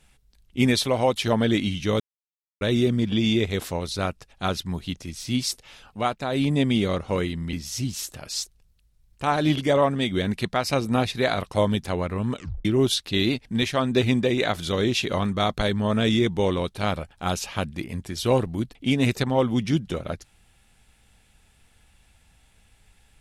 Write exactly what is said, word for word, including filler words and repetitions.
این اصلاحات شامل ایجاد قرعه ملی حفاظت از محیط زیست و تعیین معیارهای میزیست است. تحلیلگران میگویند که پس از نشر ارقام تورم، ویروس که نشان دهنده افزایش آن به پیمانه بالاتر از حد انتظار بود، این احتمال وجود دارد